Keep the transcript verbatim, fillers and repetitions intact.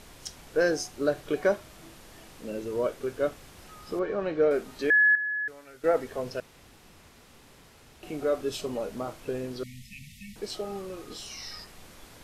there's left clicker, and there's a right clicker. So what you want to go do, you want to grab your contact. You can grab this from like map planes or anything. This one is